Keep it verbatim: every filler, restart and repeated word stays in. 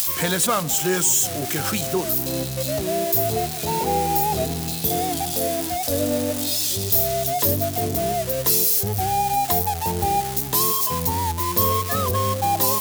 Pelle Svanslös åker skidor.